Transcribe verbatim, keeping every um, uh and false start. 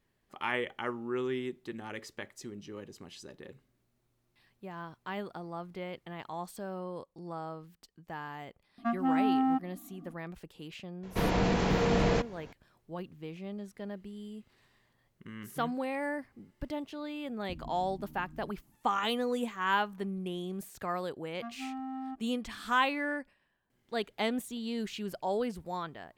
I I really did not expect to enjoy it as much as I did. Yeah, I, I loved it. And I also loved that you're right. We're going to see the ramifications. Like, White Vision is going to be mm-hmm. somewhere, potentially. And, like, all the fact that we finally have the name Scarlet Witch. The entire, like, M C U, she was always Wanda.